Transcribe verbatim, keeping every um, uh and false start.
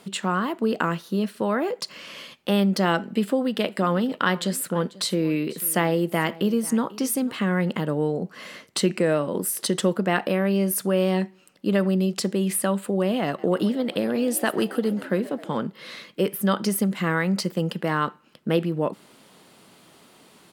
tribe. We are here for it. And uh, before we get going, I just want to say that it is not disempowering at all to girls to talk about areas where, you know, we need to be self-aware, or even areas that we could improve upon. It's not disempowering to think about maybe what